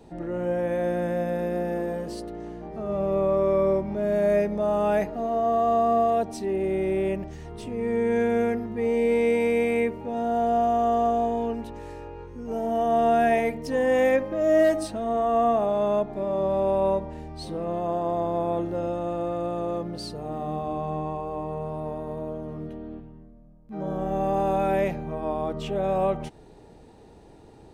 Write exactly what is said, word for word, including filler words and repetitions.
breast. Oh, may my heart in tune be found, like David's harp of solemn sound. My heart shall